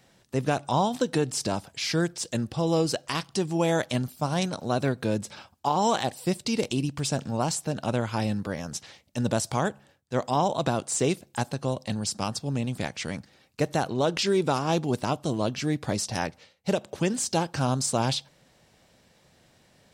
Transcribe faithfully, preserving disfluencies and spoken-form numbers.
They've got all the good stuff, shirts and polos, activewear, and fine leather goods, all at fifty to eighty percent less than other high-end brands. And the best part? They're all about safe, ethical, and responsible manufacturing. Get that luxury vibe without the luxury price tag. Hit up quince.com slash